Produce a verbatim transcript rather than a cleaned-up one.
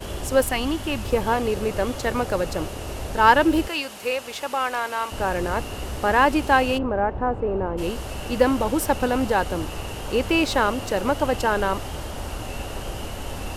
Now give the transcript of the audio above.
स्वसैनिकेभ्यः निर्मितं चर्मकवचम्। प्रारम्भिकयुद्धे विषबाणानां कारणात् पराजितायै मराठासेनायै इदं बहु सफलं जातम्। एतेषां चर्मकवचानां